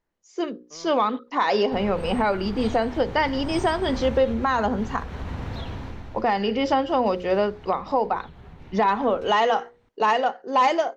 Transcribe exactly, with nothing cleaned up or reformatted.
四四嗯，王塔也很有名，还有离地三寸，但离地三寸其实被骂的很惨。我感觉离地三寸，我觉得往后吧。然后来了，来了，来了。